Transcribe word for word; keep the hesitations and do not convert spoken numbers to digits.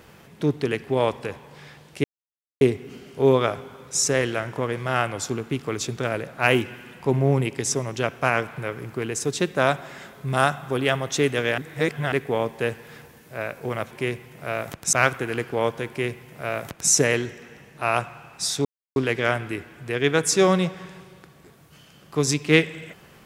tutte le quote che ora Sella ha ancora in mano sulle piccole centrali ai comuni che sono già partner in quelle società, ma vogliamo cedere anche le quote, eh, una che, eh, parte delle quote che eh, Sell ha sulle grandi derivazioni, così che